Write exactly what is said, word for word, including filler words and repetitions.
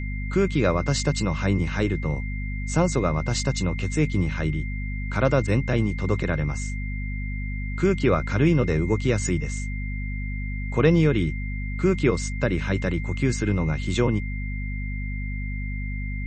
空気が私たちの肺に入ると、酸素が私たちの血液に入り、体全体に届けられます。空気は軽いので動きやすいです。これにより、空気を吸ったり吐いたり呼吸するのが非常に